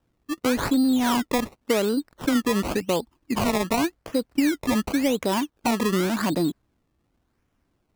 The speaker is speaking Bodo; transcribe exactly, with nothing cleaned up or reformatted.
A senior पर्सनल चेम्पियनशिपआव भारतआ खेबनै थामथि जायगा आवग्रिनो हादों।